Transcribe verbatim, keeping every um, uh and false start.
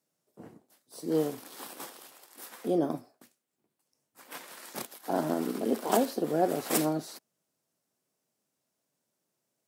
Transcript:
to, you know, um, balik ayos rin ba? So, mas